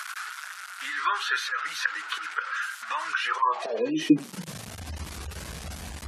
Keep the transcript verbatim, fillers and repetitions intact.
Ils vont se servir à l'équipe Banque Girard.